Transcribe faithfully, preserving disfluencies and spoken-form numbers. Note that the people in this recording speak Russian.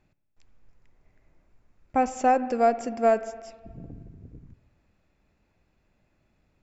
пассат двадцать двадцать